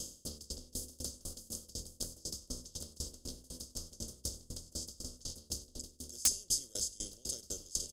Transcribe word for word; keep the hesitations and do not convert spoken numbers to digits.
The C M C Rescue multi-purpose